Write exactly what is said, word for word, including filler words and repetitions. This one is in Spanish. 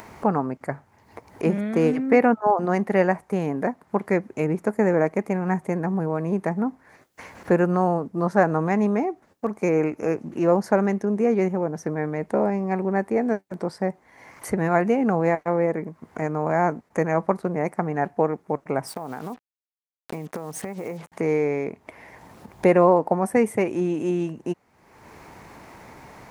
económica. Este, Mm, pero no, no entré a las tiendas, porque he visto que de verdad que tiene unas tiendas muy bonitas, ¿no? Pero no, no, o sea, no me animé porque eh, iba solamente un día y yo dije, bueno, si me meto en alguna tienda, entonces se me va el día y no voy a ver, eh, no voy a tener oportunidad de caminar por, por la zona, ¿no? Entonces, este, pero, ¿cómo se dice? Y, y, y